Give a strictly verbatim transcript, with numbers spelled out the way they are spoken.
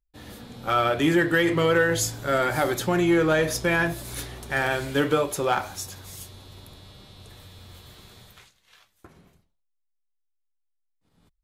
Uh, these are great motors, uh, have a twenty year lifespan, and they're built to last.